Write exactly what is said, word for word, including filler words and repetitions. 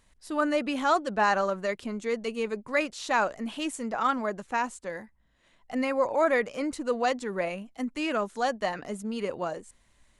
So when they beheld the battle of their kindred, they gave a great shout and hastened onward the faster. And they were ordered into the wedge array, and Theodulf led them as meet it was.